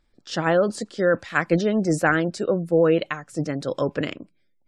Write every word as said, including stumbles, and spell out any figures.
child secure packaging designed to avoid accidental opening.